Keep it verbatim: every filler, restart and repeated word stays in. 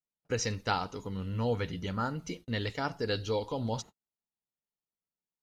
Presentato come un nove di diamanti nelle carte da gioco Most